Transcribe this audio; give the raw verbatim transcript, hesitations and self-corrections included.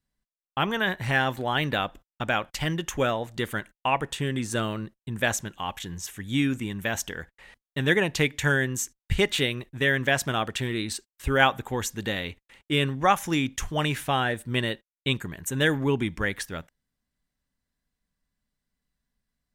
I'm going to have lined up about ten to twelve different Opportunity Zone investment options for you, the investor. And they're going to take turns pitching their investment opportunities throughout the course of the day in roughly twenty-five minute increments. And there will be breaks throughout the